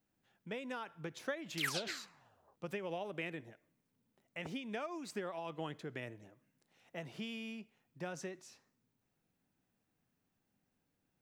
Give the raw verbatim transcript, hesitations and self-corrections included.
may not betray Jesus, but they will all abandon him. And he knows they're all going to abandon him. And he does it